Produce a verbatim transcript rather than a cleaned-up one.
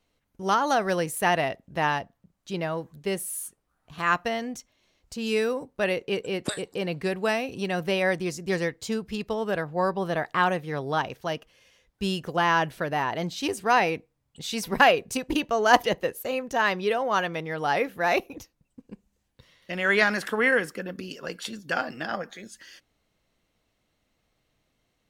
Lala really said it, that, you know, this happened to you, but it, it, it, it in a good way. You know, they are, these, these are two people that are horrible, that are out of your life. Like, be glad for that. And she's right. She's right. Two people left at the same time. You don't want them in your life, right? And Ariana's career is going to be like, she's done now. She's